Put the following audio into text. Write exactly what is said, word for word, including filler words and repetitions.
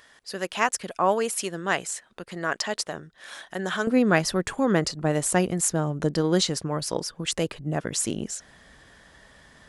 So the cats could always see the mice, but could not touch them, and the hungry mice were tormented by the sight and smell of the delicious morsels which they could never seize.